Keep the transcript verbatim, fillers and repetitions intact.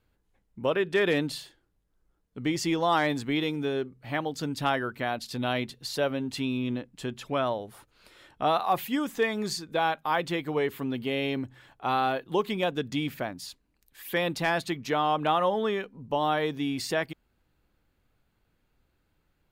But it didn't. The B C Lions beating the Hamilton Tiger Cats tonight, seventeen to twelve. Uh, a few things that I take away from the game, uh, looking at the defense. Fantastic job, not only by the second